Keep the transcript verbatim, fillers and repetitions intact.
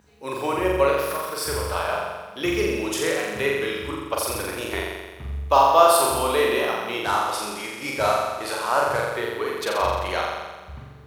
उन्होंने बड़े फख्र से बताया, लेकिन मुझे अंडे बिल्कुल पसंद नहीं हैं। पापा सबोले ने अपनी नापसंदीदगी का इजहार करते हुए जवाब दिया।